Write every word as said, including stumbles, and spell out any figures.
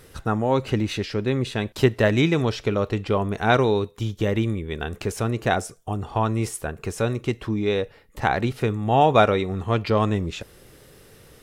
راهنما کلیشه شده میشن که دلیل مشکلات جامعه رو دیگری میبینن، کسانی که از آنها نیستن، کسانی که توی تعریف ما برای اونها جا نمیشن.